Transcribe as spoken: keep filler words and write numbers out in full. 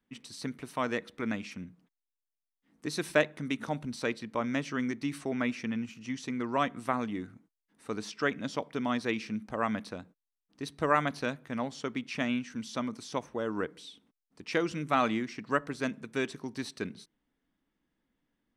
to simplify the explanation. This effect can be compensated by measuring the deformation and introducing the right value for the straightness optimization parameter. This parameter can also be changed from some of the software R I Ps. The chosen value should represent the vertical distance.